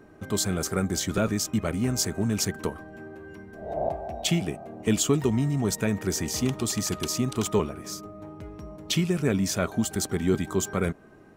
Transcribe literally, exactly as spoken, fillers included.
altos en las grandes ciudades y varían según el sector. Chile, el sueldo mínimo está entre seiscientos y setecientos dólares. Chile realiza ajustes periódicos para